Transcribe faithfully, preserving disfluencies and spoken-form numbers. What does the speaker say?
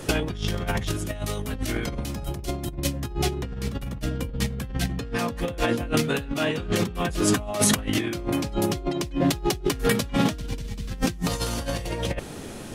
I wish your actions never went through. How could I let them in my own devices caused by you?